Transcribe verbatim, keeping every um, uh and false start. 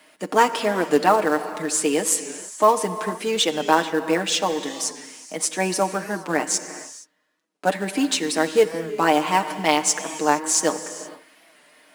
The black hair of the daughter of Perseus falls in profusion about her bare shoulders and strays over her breast, but her features are hidden by a half mask of black silk.